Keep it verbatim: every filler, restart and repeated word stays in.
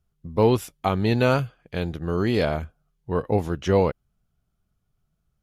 Both Amina and Maria were overjoyed.